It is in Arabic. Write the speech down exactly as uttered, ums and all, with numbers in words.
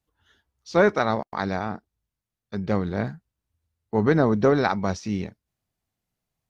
سيطروا على الدولة وبنوا الدولة العباسية.